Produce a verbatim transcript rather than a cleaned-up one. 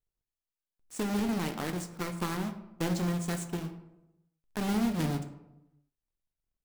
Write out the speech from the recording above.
See me in my artist profile, Benjamin Susky. A minute minute.